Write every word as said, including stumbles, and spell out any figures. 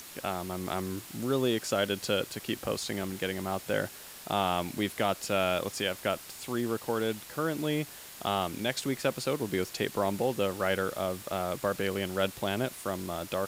Um, I'm I'm really excited to to keep posting them and getting them out there. Um, we've got uh, let's see, I've got three recorded currently. Um, next week's episode will be with Tate Brumble, the writer of uh, Barbalian Red Planet from uh, Dark